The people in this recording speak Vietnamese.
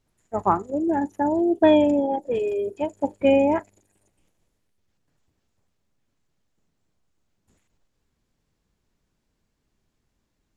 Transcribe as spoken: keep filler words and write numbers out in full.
Rồi khoảng đến uh, sáu B thì chắc ok á.